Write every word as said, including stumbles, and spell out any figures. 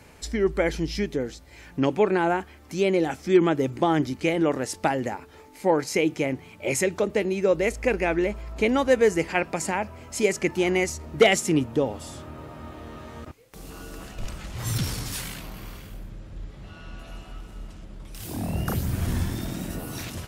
First Person Shooters. No por nada tiene la firma de Bungie que lo respalda. Forsaken es el contenido descargable que no debes dejar pasar si es que tienes Destiny dos.